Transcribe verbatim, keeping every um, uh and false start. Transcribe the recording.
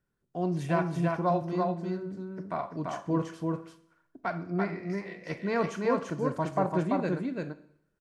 onde já, onde já naturalmente epá, o desporto, o desporto epá, nem, nem, é que nem é o desporto, quer dizer, faz parte da vida, da vida, né?